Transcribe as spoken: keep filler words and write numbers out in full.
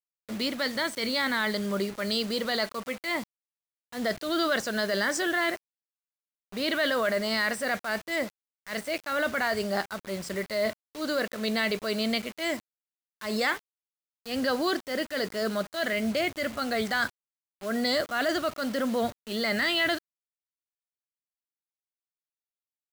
பீர்பல் தான் சரியான ஆளுன்னு முடிவு பண்ணி பீர்பலை கூப்பிட்டு அந்த தூதுவர் சொன்னதெல்லாம் சொல்கிறாரு. பீர்பல் உடனே அரசரை பார்த்து, அரசே கவலைப்படாதீங்க அப்படின்னு சொல்லிட்டு தூதுவருக்கு முன்னாடி போய் நின்றுக்கிட்டு, ஐயா, எங்கள் ஊர் தெருக்களுக்கு மொத்தம் ரெண்டே திருப்பங்கள் தான். ஒன்று வலது பக்கம் திரும்பும், இல்லைன்னா இடது